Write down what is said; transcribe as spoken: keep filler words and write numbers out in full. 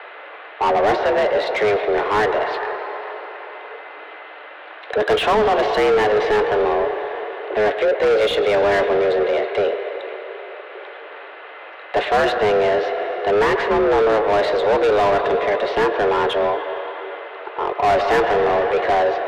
while the rest of it is streamed from your hard disk. The controls are the same as in sampling mode. There are a few things you should be aware of when using D F D. The first thing is, the maximum number of voices will be lower compared to sampler module, um, or sampling mode, because